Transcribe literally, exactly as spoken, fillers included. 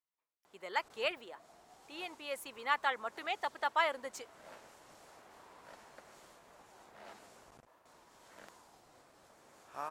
இதெல்லாம் கேள்வியா? டிஎன்பிஎஸ்சி வினாத்தாள் மட்டுமே தப்பு தப்பா இருந்துச்சு.